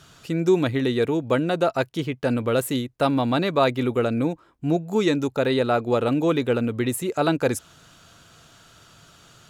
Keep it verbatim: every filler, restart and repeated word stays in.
ಹಿಂದೂ ಮಹಿಳೆಯರು ಬಣ್ಣದ ಅಕ್ಕಿ ಹಿಟ್ಟನ್ನು ಬಳಸಿ ತಮ್ಮ ಮನೆ ಬಾಗಿಲುಗಳನ್ನು ಮುಗ್ಗು ಎಂದು ಕರೆಯಲಾಗುವ ರಂಗೋಲಿಗಳನ್ನು ಬಿಡಿಸಿ ಅಲಂಕರಿಸುತ್ತಾರೆ.